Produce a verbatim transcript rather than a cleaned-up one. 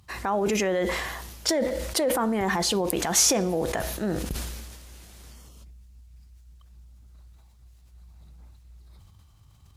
然后我就觉得这这方面还是我比较羡慕的，嗯。